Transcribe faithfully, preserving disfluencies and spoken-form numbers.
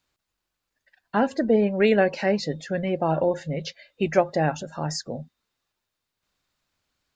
After being relocated to a nearby orphanage, he dropped out of high school.